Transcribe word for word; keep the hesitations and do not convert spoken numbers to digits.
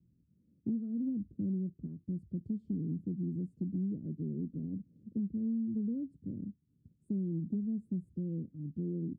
We've already had plenty of practice petitioning for Jesus to be our daily bread and praying the Lord's Prayer, saying, "Give us this day our daily